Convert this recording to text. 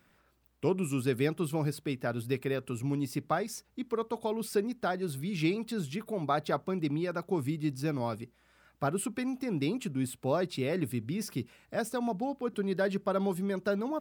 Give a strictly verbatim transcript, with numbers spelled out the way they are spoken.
Todos os eventos vão respeitar os decretos municipais e protocolos sanitários vigentes de combate à pandemia da covid dezenove. Para o superintendente do esporte, Hélio Vibisky, esta é uma boa oportunidade para movimentar não